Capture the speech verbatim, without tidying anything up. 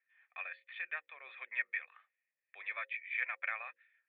Ale středa to rozhodně byla, poněvadž žena prala